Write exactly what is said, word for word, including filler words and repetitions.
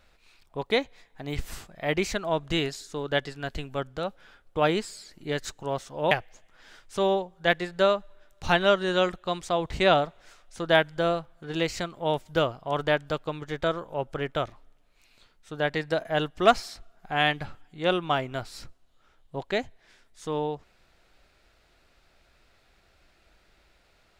okay. And if addition of this, so that is nothing but the twice H cross of F. So that is the final result comes out here. So that the relation of the or that the commutator operator, so that is the L plus and L minus, okay. So